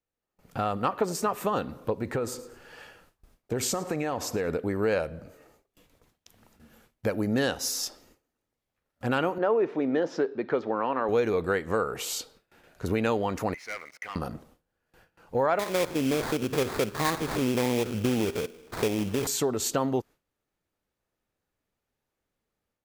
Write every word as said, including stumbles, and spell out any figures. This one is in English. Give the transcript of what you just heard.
Um, not because it's not fun, but because there's something else there that we read that we miss. And I don't know if we miss it because we're on our way to a great verse, because we know one twenty-seven's coming. Or I don't know if we miss it because subconsciously we don't know what to do with it. So we just sort of stumble